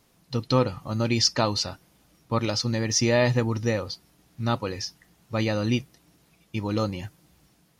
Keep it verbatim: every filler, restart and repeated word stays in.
Doctor Honoris Causa por las universidades de Burdeos, Nápoles, Valladolid y Bolonia.